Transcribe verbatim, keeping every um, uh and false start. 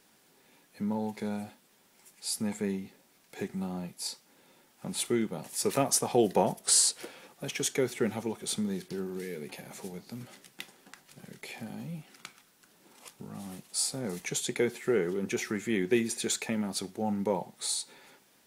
Emolga, Snivy, Pignite and Swoobat. So that's the whole box. Let's just go through and have a look at some of these, be really careful with them. Okay, right, so just to go through and just review, these just came out of one box.